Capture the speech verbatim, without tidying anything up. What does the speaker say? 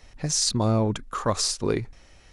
has smiled crossly.